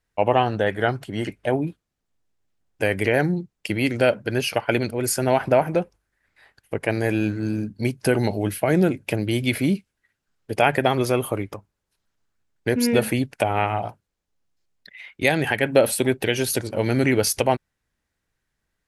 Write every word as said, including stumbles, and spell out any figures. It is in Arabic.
عبارة عن دياجرام كبير قوي. دياجرام كبير ده بنشرح عليه من أول السنة واحدة واحدة. فكان الميد ترم أو الفاينل كان بيجي فيه بتاع كده عاملة زي الخريطة. لبس ده امم. فيه بتاع يعني حاجات بقى في صورة ريجسترز أو ميموري، بس طبعا